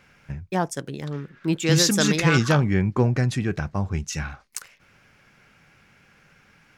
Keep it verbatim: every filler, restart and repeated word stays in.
要怎么样呢？你觉得怎么样？你是不是可以让员工干脆就打包回家？